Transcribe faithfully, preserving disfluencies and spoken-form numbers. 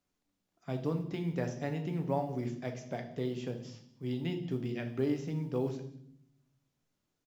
I don't think there's anything wrong with expectations. We need to be embracing those